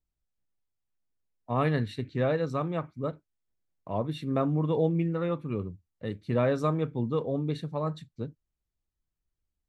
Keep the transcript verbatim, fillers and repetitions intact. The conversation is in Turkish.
Aynen işte kiraya da zam yaptılar. Abi şimdi ben burada on bin liraya oturuyordum. E, kiraya zam yapıldı. on beşe falan çıktı.